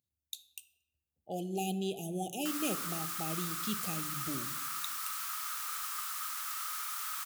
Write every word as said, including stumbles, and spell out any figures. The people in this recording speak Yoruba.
Ọ̀la ni àwọn I N E C máa parí kíka ìbò.